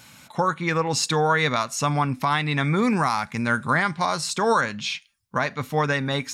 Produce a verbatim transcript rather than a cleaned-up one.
quirky little story about someone finding a moon rock in their grandpa's storage right before they make